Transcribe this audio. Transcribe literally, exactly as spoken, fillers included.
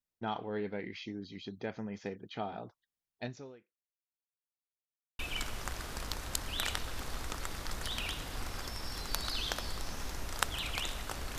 not worry about your shoes. You should definitely save the child. And so like